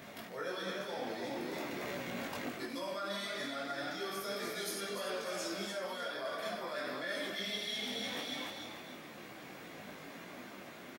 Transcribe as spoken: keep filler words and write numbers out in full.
wherever you go, with nobody in an ideal setting, newspaper in Tanzania, where there are people like Mengi,